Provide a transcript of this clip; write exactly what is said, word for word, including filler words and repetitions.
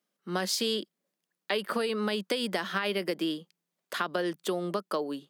ꯃꯁꯤ ꯑꯩꯈꯣꯏ ꯃꯩꯇꯩꯗ ꯍꯥꯏꯔꯒꯗꯤ ꯊꯥꯕꯜ ꯆꯣꯡꯕ ꯀꯧꯢ꯫